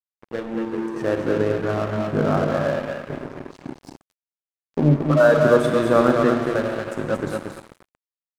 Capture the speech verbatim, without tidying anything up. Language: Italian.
Comunque ti posso dire solamente differenze da persona.